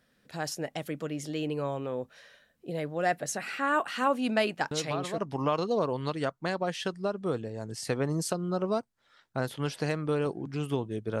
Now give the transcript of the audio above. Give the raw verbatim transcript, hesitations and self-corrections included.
person that everybody's leaning on or you know whatever. So how how have you made that change? Var var buralarda da var. Onları yapmaya başladılar böyle. Yani seven insanları var. Yani sonuçta hem böyle ucuz da oluyor biraz.